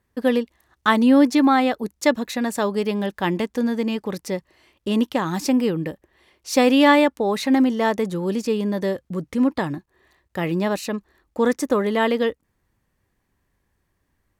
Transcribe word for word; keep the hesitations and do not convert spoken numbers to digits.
കളിൽ അനുയോജ്യമായ ഉച്ചഭക്ഷണ സൗകര്യങ്ങൾ കണ്ടെത്തുന്നതിനെക്കുറിച്ച് എനിക്ക് ആശങ്കയുണ്ട്. ശരിയായ പോഷണമില്ലാതെ ജോലി ചെയ്യുന്നത് ബുദ്ധിമുട്ടാണ്. കഴിഞ്ഞ വർഷം കുറച്ച് തൊഴിലാളികൾ